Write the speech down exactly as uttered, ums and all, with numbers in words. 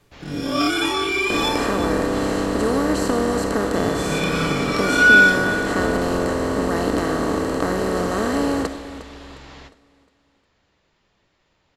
Your soul's purpose is here, happening right now. Are you aligned?